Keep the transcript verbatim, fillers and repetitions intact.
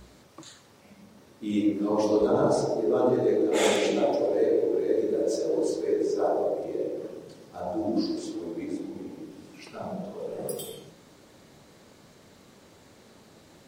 I kao što danas Evanđelje kaže šta čoveku vredi da se ovo svet zabavije, a dušu svoju izgubi, šta mu to vredi?